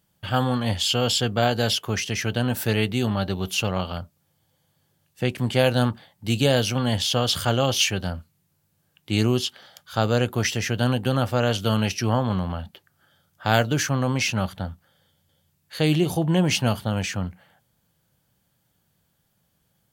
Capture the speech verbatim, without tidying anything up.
همون احساس بعد از کشته شدن فردی اومده بود سراغم. فکر میکردم دیگه از اون احساس خلاص شدم. دیروز خبر کشته شدن دو نفر از دانشجوهامون اومد. هر دوشون رو میشناختم. خیلی خوب نمیشناختمشون.